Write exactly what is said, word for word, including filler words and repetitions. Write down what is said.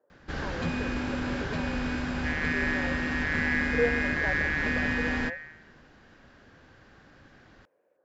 เรื่องนั้นเราจะขยายไปแล้ว